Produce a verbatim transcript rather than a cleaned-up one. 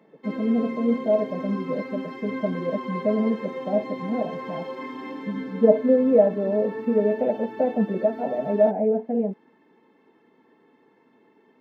Pues a mí me lo estoy estaba recordando yo este perfil cuando yo era chiquita, yo no me preocupaba por nada, o sea, yo fluía, yo si veía que la cosa estaba complicada, bueno, ahí va, ahí va saliendo.